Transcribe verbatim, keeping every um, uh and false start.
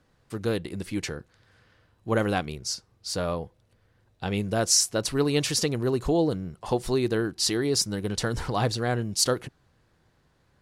for good in the future, whatever that means. So, I mean, that's that's really interesting and really cool, and hopefully they're serious and they're going to turn their lives around and start